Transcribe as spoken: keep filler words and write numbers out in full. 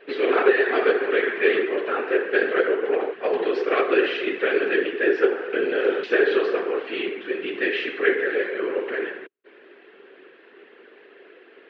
Zona de avea proiect importante pentru aeroport, autostradă și trenuri de viteză. În sensul ăsta vor fi gândite și proiectele europene.